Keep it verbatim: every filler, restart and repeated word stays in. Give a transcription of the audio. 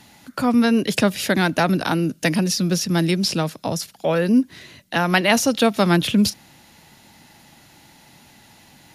gekommen bin, ich glaube, ich fange damit an, dann kann ich so ein bisschen meinen Lebenslauf ausrollen. Äh, mein erster Job war mein schlimmster